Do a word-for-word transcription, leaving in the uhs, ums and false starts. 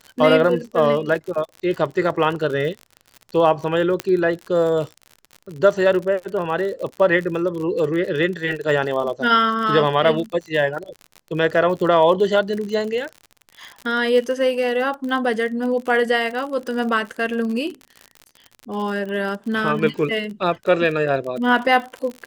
और नहीं अगर हम बिल्कुल नहीं। लाइक एक हफ्ते का प्लान कर रहे हैं, तो आप समझ लो कि लाइक दस हजार रुपये तो हमारे पर हेड मतलब रेंट रेंट का जाने वाला था। हाँ तो जब हाँ हमारा वो सही। बच जाएगा ना, तो मैं कह रहा हूँ थोड़ा और दो चार दिन रुक जाएंगे यार। हाँ ये तो सही कह रहे हो, अपना बजट में वो पड़ जाएगा, वो तो मैं बात कर लूंगी। और अपना हाँ बिल्कुल, जैसे आप कर लेना यार बात। वहाँ पे आपको